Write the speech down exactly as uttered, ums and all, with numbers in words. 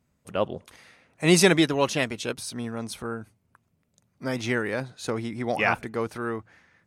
double. And he's going to be at the World Championships. I mean, he runs for Nigeria, so he, he won't yeah. have to go through